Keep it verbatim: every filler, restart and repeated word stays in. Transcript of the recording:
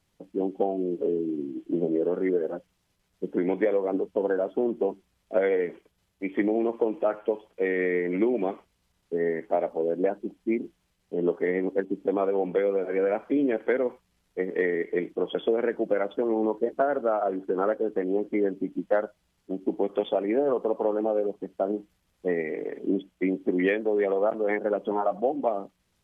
con el ingeniero Rivera. Estuvimos dialogando sobre el asunto. Eh, hicimos unos contactos eh, en Luma eh, para poderle asistir en lo que es el sistema de bombeo del área de Las Piñas, pero eh, eh, el proceso de recuperación es uno que tarda, adicional a que tenían que identificar un supuesto salidero. Otro problema de los que están eh, instruyendo, dialogando es en relación a las bombas.